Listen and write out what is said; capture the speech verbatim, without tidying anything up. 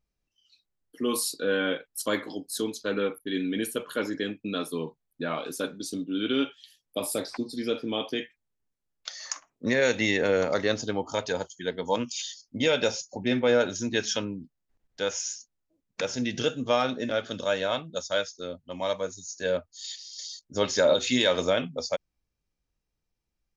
plus äh, zwei Korruptionsfälle für den Ministerpräsidenten. Also ja, ist halt ein bisschen blöde. Was sagst du zu dieser Thematik? Ja, die äh, Allianz Demokratia hat wieder gewonnen. Ja, das Problem war ja, es sind jetzt schon, das, das sind die dritten Wahlen innerhalb von drei Jahren. Das heißt, äh, normalerweise ist der, soll es ja vier Jahre sein. Das heißt,